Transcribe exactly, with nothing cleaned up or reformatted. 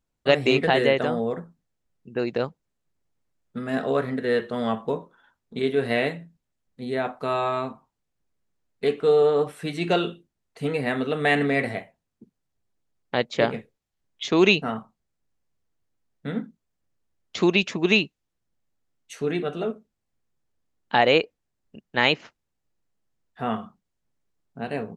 मैं अगर हिंट देखा दे जाए देता तो। हूँ और दो ही दो। मैं और हिंट दे देता हूँ आपको। ये जो है, ये आपका एक फिजिकल थिंग है, मतलब मैन मेड है। अच्छा। ठीक है। छुरी। हाँ। हम्म। छुरी छुरी। छुरी मतलब? अरे, नाइफ। हाँ। अरे